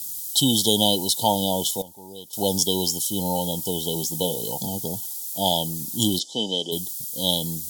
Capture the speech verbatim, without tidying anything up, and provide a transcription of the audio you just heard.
Tuesday night was calling hours for Uncle Rich, Wednesday was the funeral, and then Thursday was the burial. Okay. Um, he was cremated, and